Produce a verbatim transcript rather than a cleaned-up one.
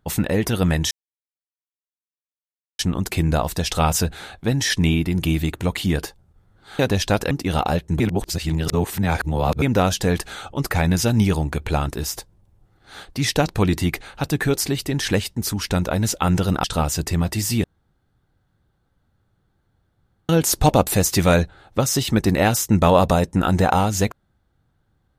laufen ältere Menschen und Kinder auf der Straße, wenn Schnee den Gehweg blockiert. Der Stadt und ihre alten Problem darstellt und keine Sanierung geplant ist. Die Stadtpolitik hatte kürzlich den schlechten Zustand eines anderen Straße thematisiert. Als Pop-up-Festival, was sich mit den ersten Bauarbeiten an der A sechs